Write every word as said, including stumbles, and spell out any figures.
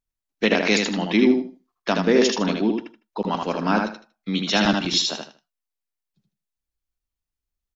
Per aquest motiu, també és conegut com a format mitjana pista.